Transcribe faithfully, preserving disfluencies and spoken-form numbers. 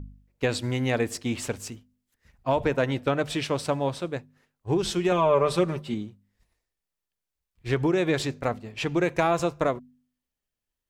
ke změně lidských srdcí. A opět ani to nepřišlo samo o sobě. Hus udělal rozhodnutí, že bude věřit pravdě, že bude kázat pravdu.